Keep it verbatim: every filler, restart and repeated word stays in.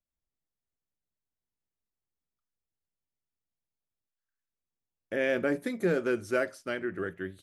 And I think uh, the Zack Snyder director,